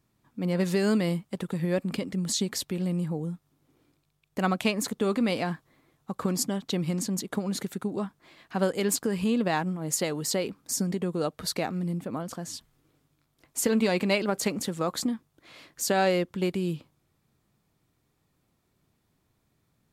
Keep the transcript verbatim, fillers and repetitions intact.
Men jeg vil vædde med, at du kan høre den kendte musik spille ind i hovedet. Den amerikanske dukkemager og kunstner Jim Hensons ikoniske figurer har været elsket i hele verden, og især U S A, siden de dukkede op på skærmen i nitten femoghalvtreds. Selvom de originalt var tænkt til voksne, så øh, blev de